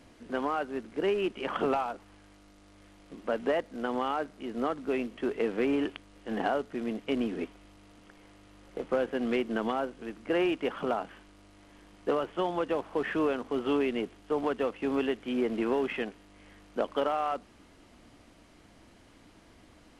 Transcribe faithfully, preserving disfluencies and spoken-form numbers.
namaz with great ikhlas, but that namaz is not going to avail and help him in any way. A person made namaz with great ikhlas. There was so much of khushu and khuzu in it, so much of humility and devotion. The qiraat